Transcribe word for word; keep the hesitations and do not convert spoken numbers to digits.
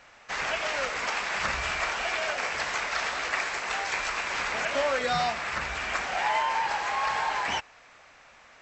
That's Corey, y'all.